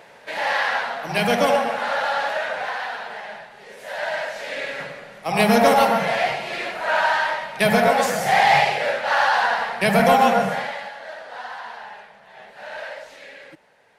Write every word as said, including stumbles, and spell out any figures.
I'm never gonna. I'm never gonna make you cry. Never gonna say goodbye. Never gonna.